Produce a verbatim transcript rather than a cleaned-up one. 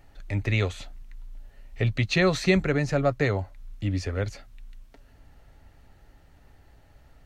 en tríos. El picheo siempre vence al bateo y viceversa.